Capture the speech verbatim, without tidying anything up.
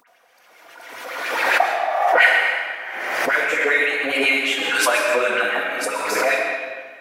Retrograde mediation, just like foot and he's like, okay.